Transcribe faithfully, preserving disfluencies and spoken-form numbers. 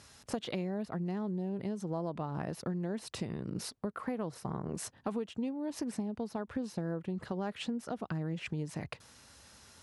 Such airs are now known as lullabies or nurse tunes or cradle songs, of which numerous examples are preserved in collections of Irish music.